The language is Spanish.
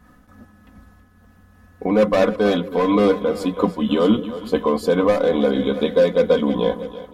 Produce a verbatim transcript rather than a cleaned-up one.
Una parte del fondo de Francisco Pujol se conserva en la Biblioteca de Cataluña.